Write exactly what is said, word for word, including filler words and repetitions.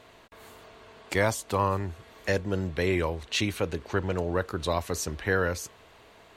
Gaston Edmond Bayle, chief of the Criminal Records Office in Paris,